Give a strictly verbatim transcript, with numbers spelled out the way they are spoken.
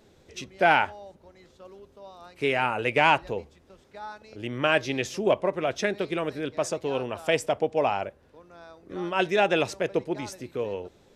città che ha legato l'immagine sua proprio a cento chilometri del passatore, una festa popolare, al di là dell'aspetto podistico.